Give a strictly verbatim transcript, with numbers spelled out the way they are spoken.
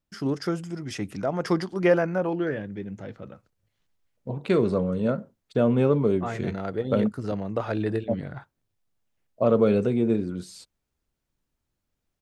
konuşulur, çözülür bir şekilde. Ama çocuklu gelenler oluyor yani benim tayfadan. Okey o zaman ya. Planlayalım böyle bir Aynen şey. abi, en Ben yakın zamanda halledelim ya. arabayla da geliriz biz.